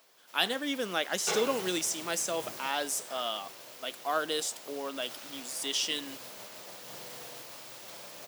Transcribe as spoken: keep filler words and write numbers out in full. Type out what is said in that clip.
I never even, like, I still don't really see myself as a, like, artist or, like, musician.